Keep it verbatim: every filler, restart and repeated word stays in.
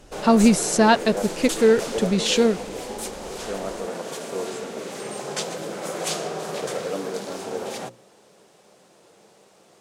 How he sat at the kicker, to be sure.